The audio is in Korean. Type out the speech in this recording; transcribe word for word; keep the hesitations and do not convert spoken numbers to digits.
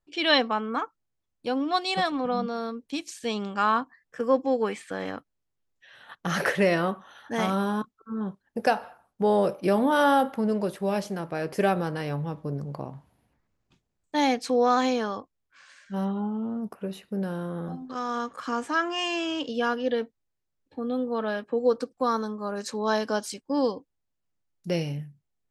필요해봤나? 영문 이름으로는 빕스인가? 그거 보고 있어요. 아, 그래요? 네. 아, 그러니까 뭐 영화 보는 거 좋아하시나 봐요. 드라마나 영화 보는 거. 네, 좋아해요. 아, 그러시구나. 뭔가 가상의 이야기를 보는 거를 보고 듣고 하는 거를 좋아해가지고, 네.